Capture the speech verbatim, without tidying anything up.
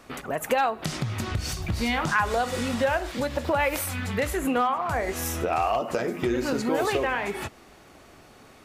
Let's go. Jim, I love what you've done with the place. This is nice. Oh, thank you. This, this is, is really cool. nice.